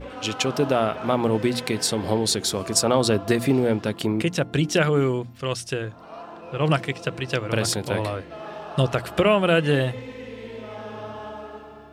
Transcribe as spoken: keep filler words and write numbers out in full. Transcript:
Že čo teda mám robiť, keď som homosexuál, keď sa naozaj definujem takým... Keď ťa priťahujú proste, rovnaké, keď ťa priťahujú rovnaké pohlavy. No tak v prvom rade